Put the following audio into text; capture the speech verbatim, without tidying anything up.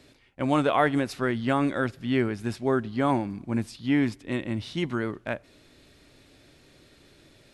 And one of the arguments for a young earth view is this word yom, when it's used in, in Hebrew, uh,